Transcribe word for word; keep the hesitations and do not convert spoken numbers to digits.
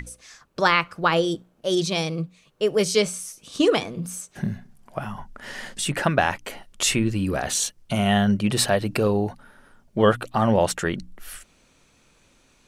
Black, white, Asian. It was just humans. Hmm. Wow. So you come back to the U S and you decide to go work on Wall Street.